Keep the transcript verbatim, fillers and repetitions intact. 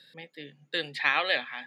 ไม่ตื่น ตื่นเช้าเลยเหรอคะ?